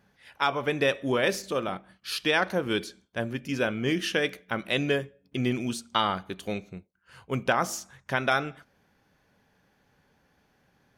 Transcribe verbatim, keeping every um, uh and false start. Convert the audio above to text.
Aber wenn der U S-Dollar stärker wird, dann wird dieser Milkshake am Ende in den U S A getrunken. Und das kann dann